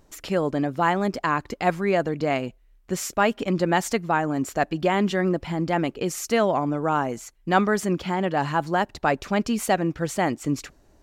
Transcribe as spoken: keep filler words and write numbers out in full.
killed in a violent act every other day. The spike in domestic violence that began during the pandemic is still on the rise. Numbers in Canada have leapt by twenty-seven percent since